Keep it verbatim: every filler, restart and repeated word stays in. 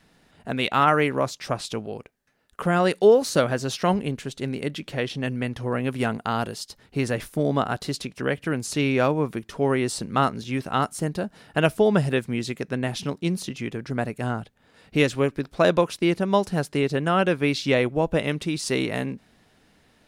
and the R E Ross Trust Award. Crowley also has a strong interest in the education and mentoring of young artists. He is a former artistic director and C E O of Victoria's St Martin's Youth Arts Centre and a former head of music at the National Institute of Dramatic Art. He has worked with Playbox Theatre, Malthouse Theatre, Nida Vish, Yay, Whopper, M T C and...